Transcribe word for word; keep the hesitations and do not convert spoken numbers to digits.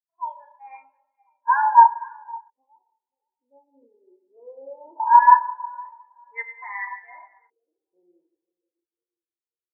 Favorite Arab. Then you roll up your packet.